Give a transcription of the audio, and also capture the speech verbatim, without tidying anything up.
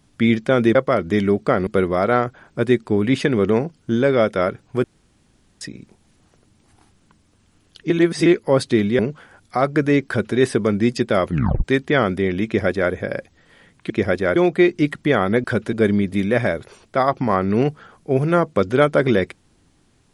ਪੀੜਤਾਂ ਦੇ ਭਰ ਦੇ ਲੋਕਾਂ ਨੂੰ ਪਰਿਵਾਰਾਂ ਅਤੇ ਕੋਲੀਸ਼ਨ ਵੱਲੋਂ ਲਗਾਤਾਰ ਸੀ। ਇਲਵਸੇ ਆਸਟ੍ਰੇਲੀਆ ਨੂੰ ਅੱਗ ਦੇ ਖਤਰੇ ਸੰਬੰਧੀ ਚੇਤਾਵਨੀ ਤੇ ਧਿਆਨ ਦੇਣ ਲਈ ਕਿਹਾ ਜਾ ਰਿਹਾ ਹੈ ਕਿਹਾ ਜਾ ਰਿਹਾ ਕਿਉਂਕਿ ਇੱਕ ਭਿਆਨਕ ਖਤ ਗਰਮੀ ਦੀ ਲਹਿਰ ਤਾਪਮਾਨ ਨੂੰ ਉਹਨਾਂ ਪੱਧਰਾਂ ਤੱਕ ਲੈ ਕੇ